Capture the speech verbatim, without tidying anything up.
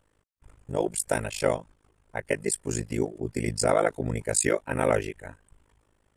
No obstant això, aquest dispositiu utilitzava la comunicació analògica.